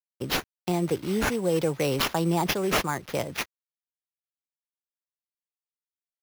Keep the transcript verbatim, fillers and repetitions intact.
and the easy way to raise financially smart kids.